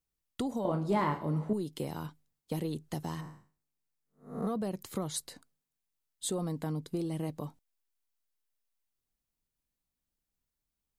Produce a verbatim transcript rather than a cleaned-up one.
Tuhoon jää on huikeaa ja riittävää. Robert Frost, suomentanut Ville Repo.